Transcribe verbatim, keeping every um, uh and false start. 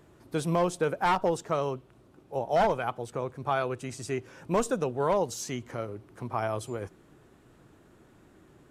does most of Apple's code, or all of Apple's code, compile with G C C? Most of the world's C code compiles with